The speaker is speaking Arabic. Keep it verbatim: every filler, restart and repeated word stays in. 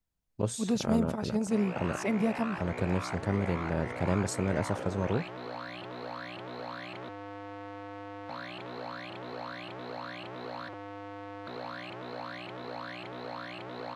بص ودوش ما انا ينفعش انا ينزل انا تسعين دقيقة كاملة. انا كان نفسي نكمل ال- الكلام، بس انا للاسف لازم اروح.